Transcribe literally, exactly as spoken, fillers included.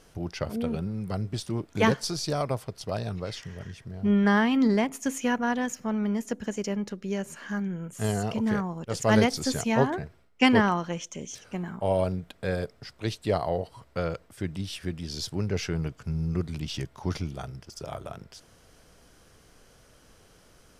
Botschafterin. Mhm. Wann bist du? Ja. Letztes Jahr oder vor zwei Jahren? Weiß schon gar nicht mehr. Nein, letztes Jahr war das von Ministerpräsident Tobias Hans. Ja, genau, okay. das, das war letztes, letztes Jahr. Jahr. Okay. Genau, gut. Richtig, genau. Und äh, spricht ja auch äh, für dich, für dieses wunderschöne, knuddelige Kuschelland Saarland.